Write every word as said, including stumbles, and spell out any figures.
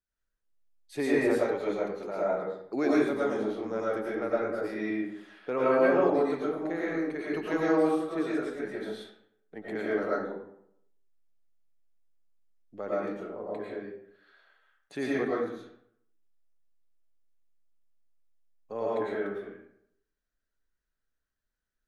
Sí, Sí, exacto, exacto, exacto, exacto, claro. claro. Uy, Uy, eso eso también también es es un un arte arte final, final así. así. Pero Pero bueno, bueno, bonito, ¿tú bonito, ¿cómo qué, que, qué- tú que, qué tú qué voz voz consideras que consideras que tienes? tienes? ¿En ¿En qué qué rango? rango? Barítono, Barítono, ok. ok. Sí, Sí, ¿cuál ¿cuál? dices? Ok, Ok, ok. ok.